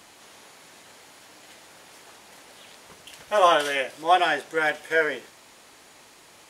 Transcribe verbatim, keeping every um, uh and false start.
Hello there, my name is Brad Perry.